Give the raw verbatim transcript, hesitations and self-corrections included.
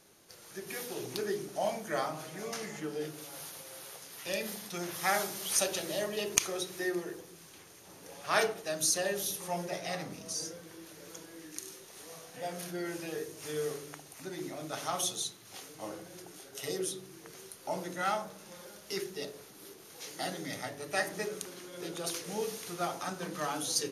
The people living on ground usually aim to have such an area because they will hide themselves from the enemies. When we were the, they were living on the houses or caves on the ground, if the enemy had attacked it, they just moved to the underground city.